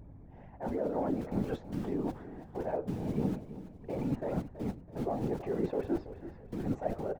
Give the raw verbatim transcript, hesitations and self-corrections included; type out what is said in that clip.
Every other one you can just do without needing anything. As long as you have your resources, you can cycle it.